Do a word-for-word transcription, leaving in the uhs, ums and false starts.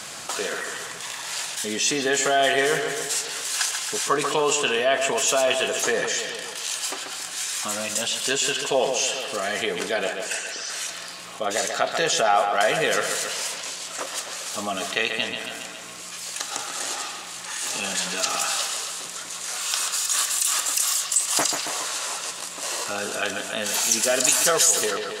There. You see this right here? We're pretty close to the actual size of the fish. All right, this, this is close right here. We gotta, well, I gotta cut this out right here. I'm gonna take and, and uh, uh, and, and you gotta be careful here.